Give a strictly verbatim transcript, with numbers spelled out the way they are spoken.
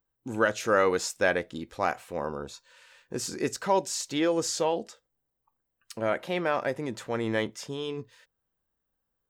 retro aesthetic-y platformers. This is, it's called Steel Assault. Uh, it came out, I think, in twenty nineteen.